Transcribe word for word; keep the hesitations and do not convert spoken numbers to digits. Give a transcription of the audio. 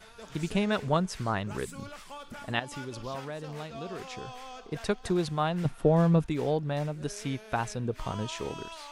He became at once mind-ridden, and as he was well-read in light literature, it took to his mind the form of the Old Man of the Sea fastened upon his shoulders.